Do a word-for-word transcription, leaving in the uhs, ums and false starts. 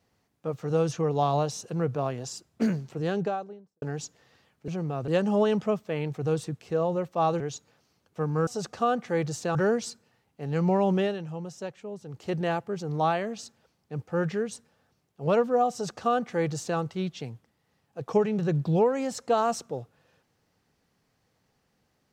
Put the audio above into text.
But for those who are lawless and rebellious, for the ungodly and sinners, for their mother, the unholy and profane, for those who kill their fathers, for murder is contrary to sound murderers and immoral men and homosexuals and kidnappers and liars and perjurers, and whatever else is contrary to sound teaching, according to the glorious gospel